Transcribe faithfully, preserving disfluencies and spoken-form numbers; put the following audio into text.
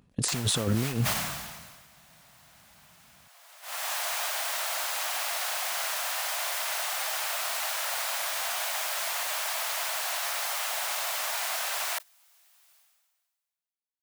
It seems so to me.